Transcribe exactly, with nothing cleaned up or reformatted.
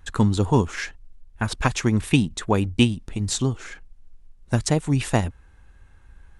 comes a hush, as pattering feet wade deep in slush, that every Feb